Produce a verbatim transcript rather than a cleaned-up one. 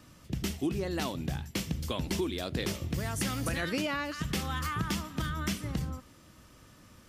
Julia en la Onda, con Julia Otero. Buenos días.